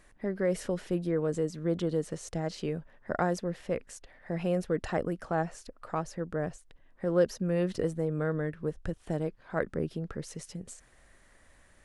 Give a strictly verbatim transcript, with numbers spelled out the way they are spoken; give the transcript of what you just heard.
Her graceful figure was as rigid as a statue. Her eyes were fixed. Her hands were tightly clasped across her breast. Her lips moved as they murmured with pathetic, heartbreaking persistence.